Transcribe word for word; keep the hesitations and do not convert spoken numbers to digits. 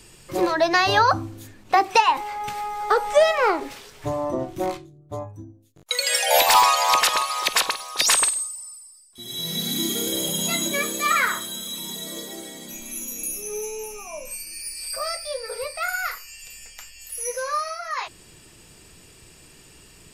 乗れないよ。だって熱いもん。